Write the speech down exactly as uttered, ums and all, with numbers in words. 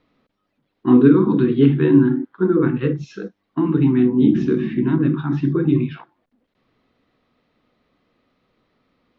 En dehors de Jerven Konovalets, Andriy Melnyk fut l'un des principaux dirigeants.